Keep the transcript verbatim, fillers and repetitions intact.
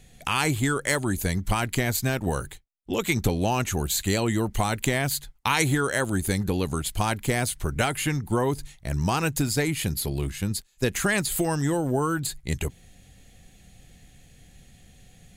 I Hear Everything Podcast Network. Looking to launch or scale your podcast? I Hear Everything delivers podcast production, growth, and monetization solutions that transform your words into